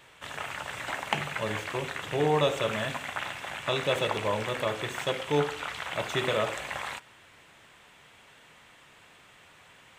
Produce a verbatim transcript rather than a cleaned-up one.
और इसको थोड़ा सा मैं हल्का सा दबाऊंगा ताकि सबको अच्छी तरह